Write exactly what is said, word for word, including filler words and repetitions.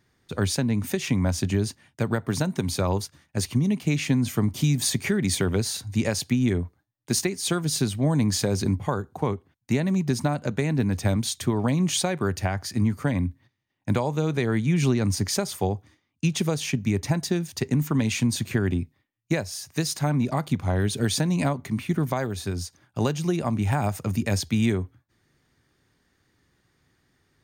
are sending phishing messages that represent themselves as communications from Kyiv's security service, the S B U. The state service's warning says in part, quote, "The enemy does not abandon attempts to arrange cyber attacks in Ukraine, and although they are usually unsuccessful, each of us should be attentive to information security. Yes, this time the occupiers are sending out computer viruses, allegedly on behalf of the S B U."